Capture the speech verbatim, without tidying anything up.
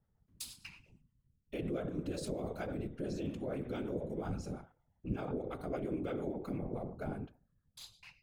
Edward Muteesa wa kabiri Pulezidenti wa Uganda ow'okubanza nabwo akaba ali omugabe w'obukama bwa Buganda.